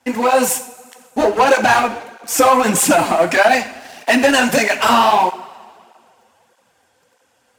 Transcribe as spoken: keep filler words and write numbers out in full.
was, well, what about so-and-so, okay? And then I'm thinking, oh,